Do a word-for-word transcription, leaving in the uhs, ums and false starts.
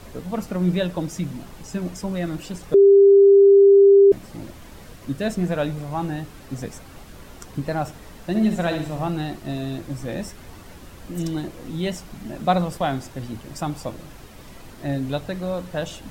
To po prostu robi wielką sigmę. Sumujemy wszystko i to jest niezrealizowany zysk. I teraz ten niezrealizowany zysk jest bardzo słabym wskaźnikiem sam w sobie. Dlatego też